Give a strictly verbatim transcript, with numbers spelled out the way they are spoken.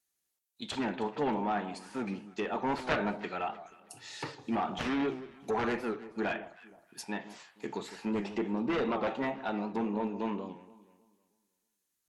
いちねんと等の前に過ぎて、あ、このスタイルになってから今じゅうごかげつぐらいですね、結構進んできてるので、またね、あのどんどんどんどん